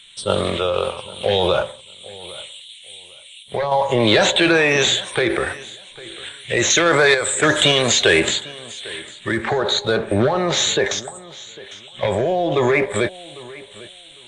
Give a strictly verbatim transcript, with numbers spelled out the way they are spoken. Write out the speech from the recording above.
and uh, all that. Well, in yesterday's paper, a survey of thirteen states reports that one-sixth of all the rape victims